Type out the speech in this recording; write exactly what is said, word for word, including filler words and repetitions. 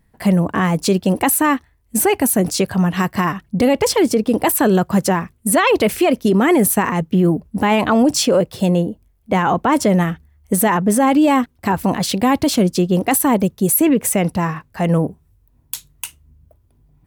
Kano a jirgin ƙasa zai kasance kamar haka. Daga tashar jirgin ƙasar Lokoja za a yi tafiyar kimanin sa'a biyu bayan an wuce Okene da Obajana za a bi Zaria kafin a shiga tashar jirgin ƙasa da ke Civic Center Kano.